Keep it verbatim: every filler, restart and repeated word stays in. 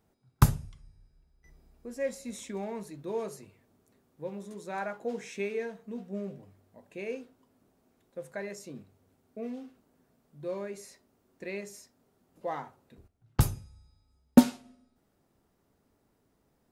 O exercício onze e doze, vamos usar a colcheia no bumbo, ok? Então ficaria assim, um, dois, três, quatro.